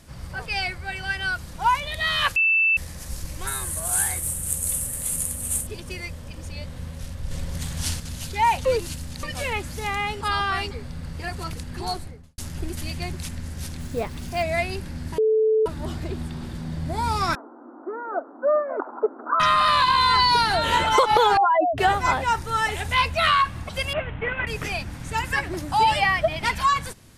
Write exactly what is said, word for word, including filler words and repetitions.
Okay, everybody line up. Line it up! Come on, boys. Can you see the, can you see it? Okay. Interesting. Hi. Get up closer. Closer. Can you see it good? Yeah. Okay, ready? Oh, boys. One, two, three. Oh! Oh my God. Back up, boys. Back up. It didn't even do anything. Oh, yeah, it did. That's all.